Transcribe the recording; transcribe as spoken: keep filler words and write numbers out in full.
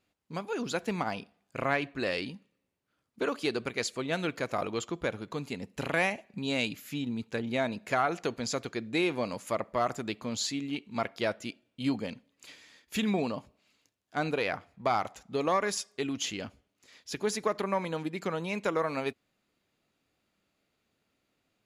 Ma voi usate mai Rai Play? Ve lo chiedo perché sfogliando il catalogo ho scoperto che contiene tre miei film italiani cult e ho pensato che devono far parte dei consigli marchiati Jugend. Film uno, Andrea, Bart, Dolores e Lucia. Se questi quattro nomi non vi dicono niente, allora non avete